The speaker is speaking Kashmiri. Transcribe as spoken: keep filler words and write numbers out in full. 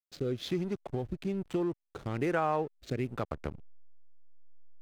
سٲزشہِ ہٕنٛدِ خوفہٕ کِنۍ ژوٚل کھانڈے راو سرینگاپٹم۔